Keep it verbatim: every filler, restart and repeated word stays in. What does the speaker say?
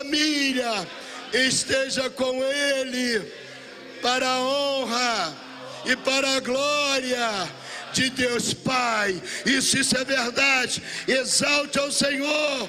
família esteja com ele, para a honra e para a glória de Deus Pai. Isso, isso é verdade. Exalte ao Senhor.